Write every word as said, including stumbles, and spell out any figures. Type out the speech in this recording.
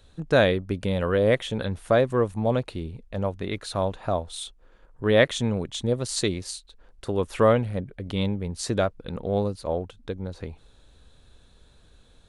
That day began a reaction in favour of monarchy and of the exiled house, reaction which never ceased till the throne had again been set up in all its old dignity.